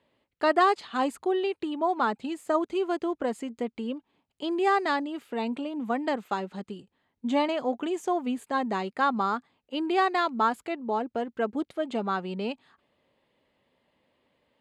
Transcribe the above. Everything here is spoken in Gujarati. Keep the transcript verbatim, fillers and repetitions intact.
કદાચ હાઈસ્કૂલની ટીમોમાંથી સૌથી વધુ પ્રસિદ્ધ ટીમ ઇન્ડિયાનાની ફ્રેન્કલિન વન્ડર ફાઈવ હતી, જેણે ઓગણીસો વીસના દાયકામાં ઇન્ડિયાના બાસ્કેટબોલ પર પ્રભુત્વ જમાવીને